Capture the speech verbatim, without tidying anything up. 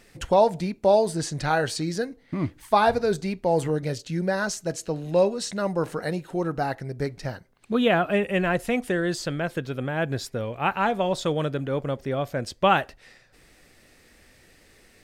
twelve deep balls this entire season. Hmm. Five of those deep balls were against UMass. That's the lowest number for any quarterback in the Big Ten. Well, yeah, and, and I think there is some method to the madness, though. I, I've also wanted them to open up the offense, but